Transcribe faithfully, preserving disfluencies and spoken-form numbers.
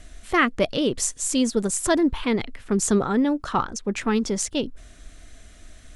In fact, the apes, seized with a sudden panic from some unknown cause, were trying to escape.